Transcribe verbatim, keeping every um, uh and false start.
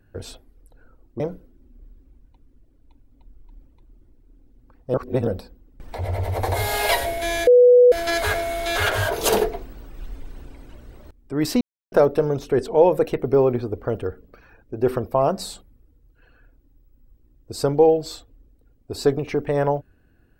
ignorant. The receipt printout demonstrates all of the capabilities of the printer. The different fonts, the symbols, the signature panel,